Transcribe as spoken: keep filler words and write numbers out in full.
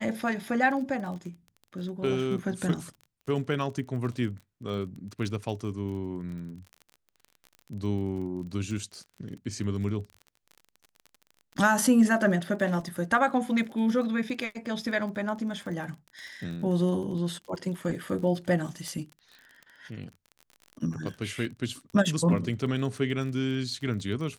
É, falha- falharam um penalti. Depois o gol acho que não Uh, foi de foi, penalti. foi um penalti convertido uh, depois da falta do, do, do Justo em cima do Murilo. Ah, sim, exatamente, foi penalti. Foi. Estava a confundir porque o jogo do Benfica é que eles tiveram um penalti, mas falharam. Hum, O do, o do Sporting foi, foi gol de penalti, sim. sim. Epá, depois foi, depois Mas do bom. Sporting também não foi grandes, grandes jogadores.